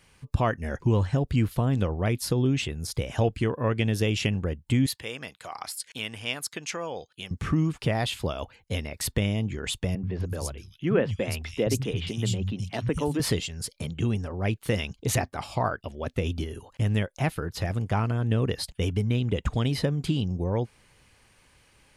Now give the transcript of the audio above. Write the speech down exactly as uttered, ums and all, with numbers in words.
partner who will help you find the right solutions to help your organization reduce payment costs, enhance control, improve cash flow, and expand your spend visibility. U S Bank's dedication to making ethical decisions and doing the right thing is at the heart of what they do, and their efforts haven't gone unnoticed. They've been named a twenty seventeen World